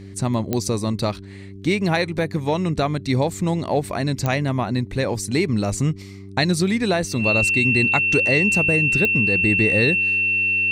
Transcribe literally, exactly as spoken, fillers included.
Jetzt haben wir am Ostersonntag gegen Heidelberg gewonnen und damit die Hoffnung auf eine Teilnahme an den Playoffs leben lassen. Eine solide Leistung war das gegen den aktuellen Tabellendritten der B B L.